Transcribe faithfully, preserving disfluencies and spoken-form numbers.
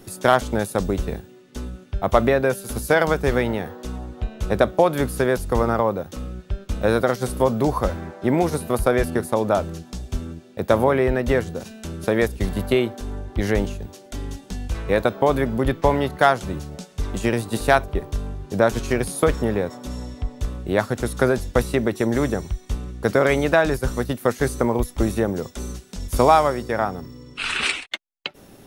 страшное событие. А победа СССР в этой войне – это подвиг советского народа. Это торжество духа и мужества советских солдат. Это воля и надежда советских детей и женщин. И этот подвиг будет помнить каждый, и через десятки, и даже через сотни лет. И я хочу сказать спасибо тем людям, которые не дали захватить фашистам русскую землю. Слава ветеранам!